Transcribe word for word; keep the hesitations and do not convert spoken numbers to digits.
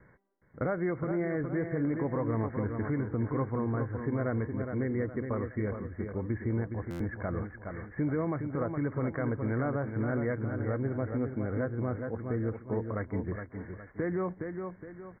Ραδιοφωνία ες μπι ες ελληνικό πρόγραμμα, φίλες και φίλοι. Στο μικρόφωνο μέσα σήμερα με την επιμέλεια και παρουσίαση της εκπομπής είναι ο Θήμης Καλός. Συνδεόμαστε τώρα τηλεφωνικά με την Ελλάδα. Στην άλλη άκρη της γραμμής μας είναι ο συνεργάτης μας, ο Στέλιος ο Ρακίντζης. Στέλιο.